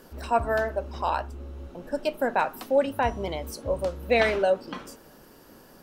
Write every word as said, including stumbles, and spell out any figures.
Cover the pot and cook it for about forty-five minutes over very low heat.